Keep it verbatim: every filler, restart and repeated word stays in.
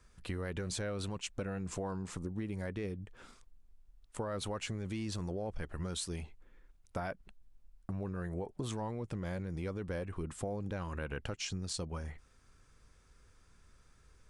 you, I don't say I was much better informed for the reading I did, for I was watching the V's on the wallpaper mostly. That, and wondering what was wrong with the man in the other bed who had fallen down at a touch in the subway.